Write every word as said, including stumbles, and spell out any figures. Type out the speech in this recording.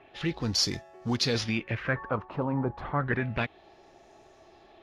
frequency, which has the effect of killing the targeted bacteria.